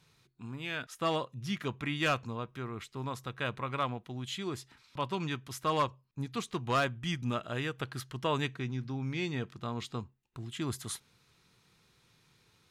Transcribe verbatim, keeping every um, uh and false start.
Мне стало дико приятно, во-первых, что у нас такая программа получилась. Потом мне стало не то чтобы обидно, а я так испытал некое недоумение, потому что получилось-то...